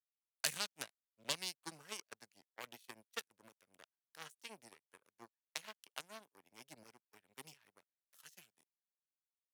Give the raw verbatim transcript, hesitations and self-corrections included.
ꯑꯩꯍꯥꯛꯅ ꯃꯃꯤ ꯀꯨꯝꯍꯩ ꯑꯗꯨꯒꯤ ꯑꯣꯗꯤꯁꯟ ꯆꯠꯂꯨꯕ ꯃꯇꯝꯗ ꯀꯥꯁꯇꯤꯡ ꯗꯤꯔꯦꯛꯇꯔ ꯑꯗꯨ ꯑꯩꯍꯥꯛꯀꯤ ꯑꯉꯥꯡ ꯑꯣꯏꯔꯤꯉꯩꯒꯤ ꯃꯔꯨꯞ ꯑꯣꯏꯔꯝꯒꯅꯤ ꯍꯥꯏꯕ ꯊꯥꯖꯔꯨꯗꯦ ꯫